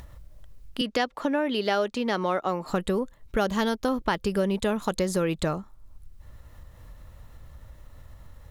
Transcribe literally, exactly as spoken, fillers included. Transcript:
কিতাপখনৰ লীলাৱতী নামৰ অংশটো প্ৰধানতঃ পাটীগণিতৰ সতে জড়িত